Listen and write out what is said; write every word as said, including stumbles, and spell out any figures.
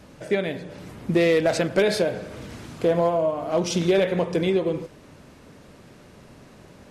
Acciones de las empresas que hemos auxiliares que hemos tenido con